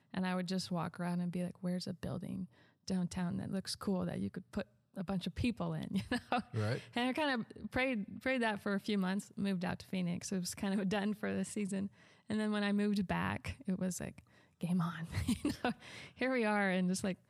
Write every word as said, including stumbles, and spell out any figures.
And I would just walk around and be like, where's a building downtown that looks cool that you could put a bunch of people in, you know? Right. And I kind of prayed, prayed that for a few months, moved out to Phoenix. It was kind of done for the season. And then when I moved back, it was like, game on, you know, here we are. And just like